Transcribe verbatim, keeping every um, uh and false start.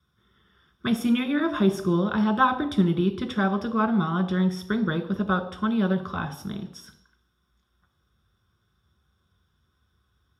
My senior year of high school, I had the opportunity to travel to Guatemala during spring break with about twenty other classmates.